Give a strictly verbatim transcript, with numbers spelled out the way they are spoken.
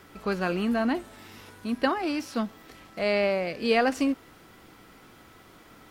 Que coisa linda, né? Então é isso. É, e ela assim...